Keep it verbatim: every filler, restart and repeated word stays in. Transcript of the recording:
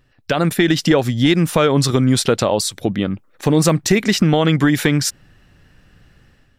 Dann empfehle ich dir auf jeden Fall, unsere Newsletter auszuprobieren. Von unserem täglichen Morning Briefings